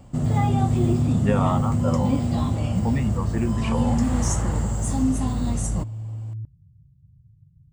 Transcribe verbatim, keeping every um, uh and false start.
じゃあなんだろう、米に乗せるんでしょ。